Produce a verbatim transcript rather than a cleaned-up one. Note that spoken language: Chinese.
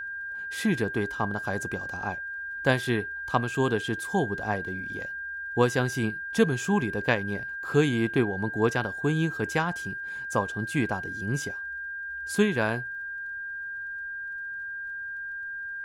试着对他们的孩子表达爱，但是他们说的是错误的爱的语言。我相信这本书里的概念可以对我们国家的婚姻和家庭造成巨大的影响。虽然